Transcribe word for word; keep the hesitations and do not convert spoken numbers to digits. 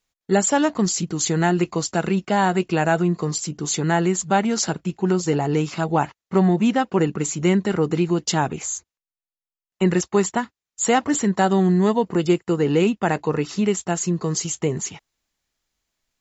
La Sala Constitucional de Costa Rica ha declarado inconstitucionales varios artículos de la Ley Jaguar, promovida por el presidente Rodrigo Chávez. En respuesta, se ha presentado un nuevo proyecto de ley para corregir estas inconsistencias.